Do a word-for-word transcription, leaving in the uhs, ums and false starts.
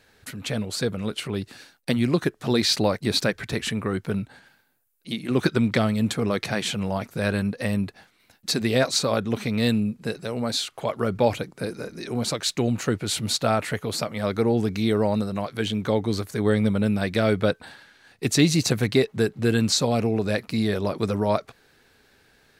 from Channel seven, literally, and you look at police like your State Protection Group and you look at them going into a location like that and, and to the outside looking in, they're, they're almost quite robotic. They're, they're almost like stormtroopers from Star Trek or something. They've got all the gear on and the night vision goggles if they're wearing them, and in they go. But it's easy to forget that that inside all of that gear, like with a riot,